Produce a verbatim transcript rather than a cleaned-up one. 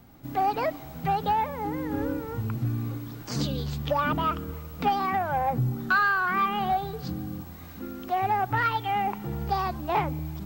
Bigger, bigger. She's got a pair of eyes that are brighter than the